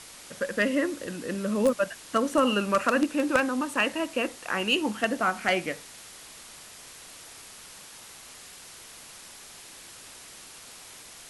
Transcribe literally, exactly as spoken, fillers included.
ف فاهم؟ ال اللي هو بدأت توصل للمرحلة دي، فهمت بقى إن هُم ساعتها كانت عينيهم خدِت على الحاجة.